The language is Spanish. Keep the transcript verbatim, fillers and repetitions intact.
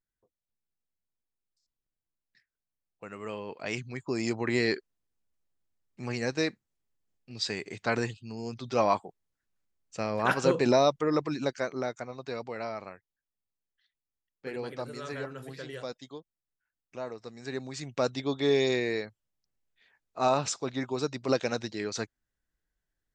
Bueno, pero ahí es muy jodido porque imagínate, no sé, estar desnudo en tu trabajo. O sea, vas a pasar Claro, pelada, pero la, poli- la, ca- la cana no te va a poder agarrar. pero Pero imagínate también trabajar sería en una muy fiscalía. simpático, claro, también sería muy simpático que hagas cualquier cosa, tipo la cana te llegue. O sea,